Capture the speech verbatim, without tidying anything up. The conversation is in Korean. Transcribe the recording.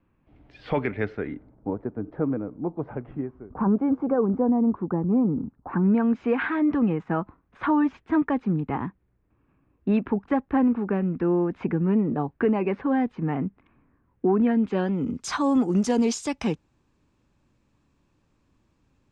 소개를 해서 뭐 어쨌든 처음에는 먹고 살기 위해서. 광진 씨가 운전하는 구간은 광명시 한동에서 서울시청까지입니다. 이 복잡한 구간도 지금은 너끈하게 소화하지만 오 년 전 처음 운전을 시작할 때